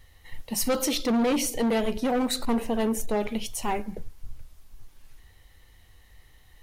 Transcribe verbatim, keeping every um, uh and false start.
Das wird sich demnächst in der Regierungskonferenz deutlich zeigen.